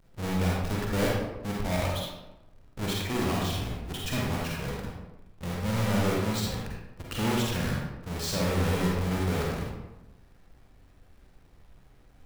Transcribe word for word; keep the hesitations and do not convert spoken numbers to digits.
We got the correct, we paused. There's curiosity, there's too much for it. And then another instinct, the key's turn, we accelerated and moved early.